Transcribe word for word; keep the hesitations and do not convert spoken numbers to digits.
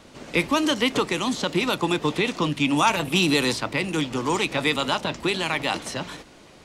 E quando ha detto che non sapeva come poter continuare a vivere sapendo il dolore che aveva dato a quella ragazza,